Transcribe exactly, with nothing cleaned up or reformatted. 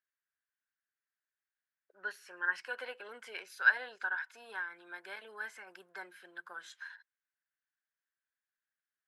بُصّي، ما أنا عشان كده قُلت لِك إن أنتِ السؤال اللي طرحتيه يعني مجاله واسع جدًا في النقاش.